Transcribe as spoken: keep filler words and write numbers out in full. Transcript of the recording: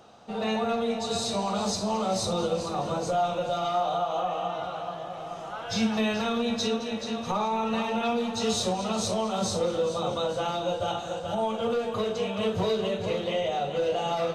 नैना विच सोना सोना सुरमा जागदा जी नैना विच हाँ नैना विच सोना सोना सुरमा जागदा होठ वेखो जिवें फुल खिले अगला